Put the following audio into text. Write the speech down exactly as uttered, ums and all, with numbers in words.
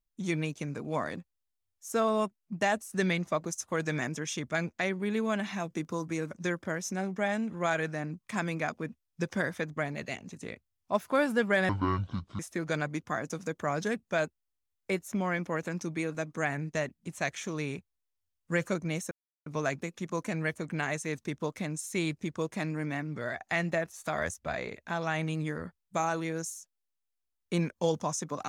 unique in the world. So that's the main focus for the mentorship. And I really want to help people build their personal brand rather than coming up with the perfect brand identity. Of course, the brand identity is still going to be part of the project, but it's more important to build a brand that it's actually recognizable, like that people can recognize it, people can see it, people can remember. And that starts by aligning your values in all possible